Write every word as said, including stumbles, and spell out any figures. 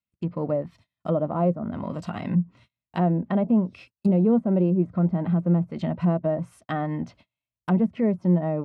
people with a lot of eyes on them all the time. Um, and I think, you know, you're somebody whose content has a message and a purpose, and I'm just curious to know